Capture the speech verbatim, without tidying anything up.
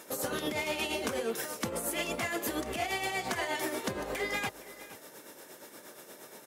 Someday we'll sit down together.